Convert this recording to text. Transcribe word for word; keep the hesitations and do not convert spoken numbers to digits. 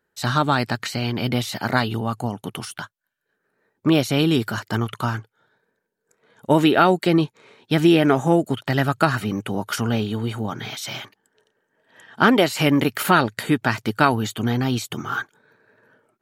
havaitakseen edes rajua kolkutusta. Mies ei liikahtanutkaan. Ovi aukeni ja vieno houkutteleva kahvintuoksu leijui huoneeseen. Anders Henrik Falk hypähti kauhistuneena istumaan.